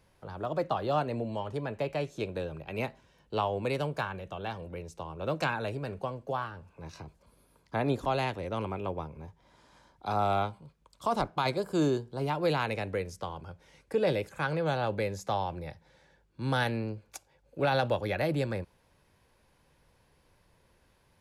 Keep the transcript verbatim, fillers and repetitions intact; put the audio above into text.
นะครับแล้วก็ไปต่อยอดในมุมมองที่มันใกล้ๆเคียงเดิมเนี่ยอันเนี้ยเราไม่ได้ต้องการในตอนแรกของ brainstorm เราต้องการอะไรที่มันกว้างๆนะครับอันนี้ข้อแรกเลยต้องระมัดระวังนะข้อถัดไปก็คือระยะเวลาในการ brainstorm ครับคือหลายๆครั้งในเวลาเรา brainstorm เนี่ยมันเวลาเราบอกว่าอยากได้ไอเดียใหม่